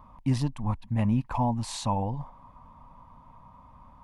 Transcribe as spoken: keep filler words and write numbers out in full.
Is it what many call the soul?